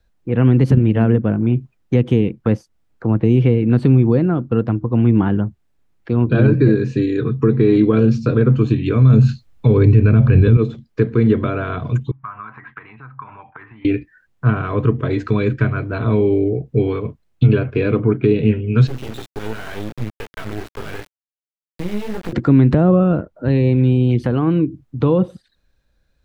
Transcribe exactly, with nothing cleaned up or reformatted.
y realmente es admirable para mí, ya que, pues, como te dije, no soy muy bueno, pero tampoco muy malo. Tengo Claro, como es que, que sí, porque igual saber otros idiomas o intentar aprenderlos te pueden llevar a, otro- a nuevas experiencias, como pues ir a otro país como es Canadá o, o Inglaterra, porque en- no sé si en tu escuela hay intercambios escolares. te comentaba, eh, en mi salón, dos.